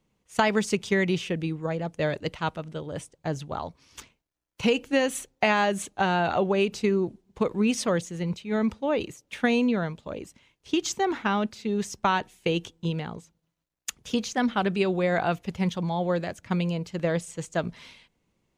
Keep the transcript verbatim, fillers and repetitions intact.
cybersecurity should be right up there at the top of the list as well. Take this as uh, a way to put resources into your employees, train your employees, teach them how to spot fake emails, teach them how to be aware of potential malware that's coming into their system.